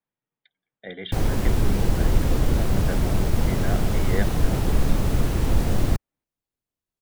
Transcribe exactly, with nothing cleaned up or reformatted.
Elle échange quelques mots avec d'autres, notamment Lena Meyer-Landrut.